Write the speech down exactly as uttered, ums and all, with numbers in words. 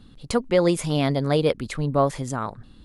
He took Billy's hand and laid it between both his own.